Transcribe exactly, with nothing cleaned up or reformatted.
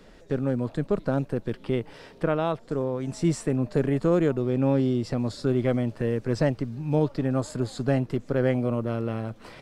Per noi è molto importante perché tra l'altro insiste in un territorio dove noi siamo storicamente presenti, molti dei nostri studenti provengono dalla,